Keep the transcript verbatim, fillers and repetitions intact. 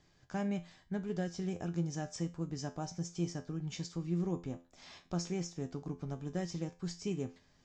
наблюдателей Организации по безопасности и сотрудничеству в Европе. Впоследствии эту группу наблюдателей отпустили.